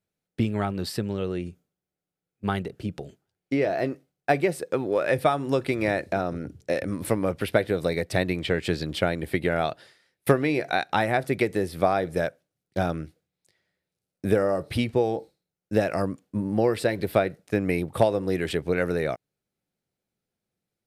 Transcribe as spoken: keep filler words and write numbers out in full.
being around those similarly minded people. Yeah, and I guess if I'm looking at um, from a perspective of like attending churches and trying to figure out, for me, I, I have to get this vibe that um, there are people that are more sanctified than me, call them leadership, whatever they are.